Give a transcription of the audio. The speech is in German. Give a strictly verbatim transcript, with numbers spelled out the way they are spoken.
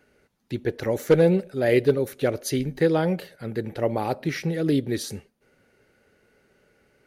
Die Betroffenen leiden oft jahrzehntelang an den traumatischen Erlebnissen.